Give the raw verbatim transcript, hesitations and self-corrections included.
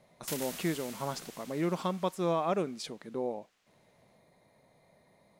そのきゅう条の話とか、まあ、いろいろ反発はあるんでしょうけど、